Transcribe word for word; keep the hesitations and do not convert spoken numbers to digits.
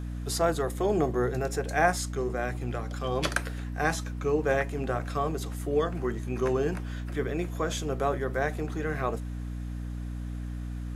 besides our phone number, and that's at ask go vacuum dot com. ask go vacuum dot com is a form where you can go in if you have any question about your vacuum cleaner, how to